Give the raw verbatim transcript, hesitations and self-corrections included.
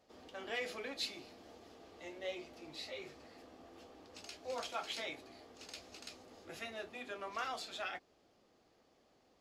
een revolutie in negentien zeventig. Oorslag zeventig. We vinden het nu de normaalste zaak.